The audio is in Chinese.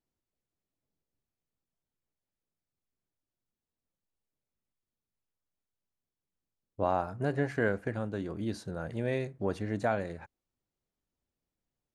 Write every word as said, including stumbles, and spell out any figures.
哇，那真是非常的有意思呢。因为我其实家里